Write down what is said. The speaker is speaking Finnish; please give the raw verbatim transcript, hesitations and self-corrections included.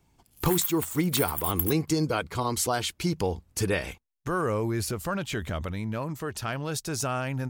Post your free job on linkedin dot com slash people today. Burrow is a furniture company known for timeless design and